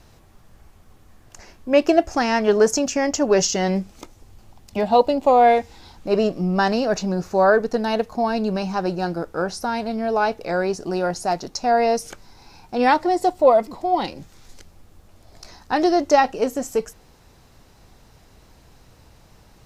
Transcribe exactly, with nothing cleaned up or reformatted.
making a plan, you're listening to your intuition, you're hoping for maybe money or to move forward with the Knight of Coin. You may have a younger earth sign in your life, Aries, Leo, or Sagittarius. And your outcome is the Four of Coin. Under the deck is the Six